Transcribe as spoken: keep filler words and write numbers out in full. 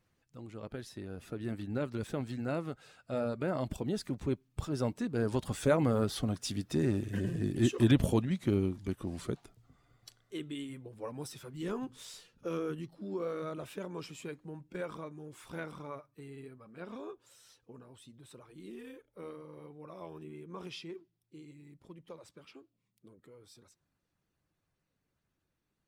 Donc je rappelle, c'est euh, Fabien Villeneuve de la ferme Villeneuve. Euh, ben, en premier, est-ce que vous pouvez présenter ben, votre ferme, son activité et, et, et les produits que, ben, que vous faites? Eh bien, bon, voilà, moi c'est Fabien. Euh, du coup, euh, à la ferme, je suis avec mon père, mon frère et ma mère. On a aussi deux salariés. Euh, voilà, on est maraîchers et producteurs d'asperges. Donc, euh, c'est la